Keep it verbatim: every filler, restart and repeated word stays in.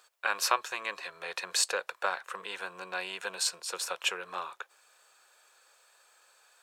and something in him made him step back from even the naive innocence of such a remark.